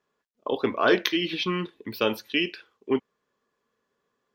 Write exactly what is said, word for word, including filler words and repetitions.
Auch im Altgriechischen, im Sanskrit und